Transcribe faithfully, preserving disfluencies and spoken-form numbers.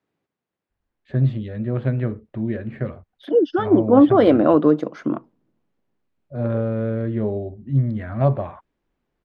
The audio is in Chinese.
申请研究生就读研去了。所以说然你工作后我想也没有多久是吗？呃，有一年了吧。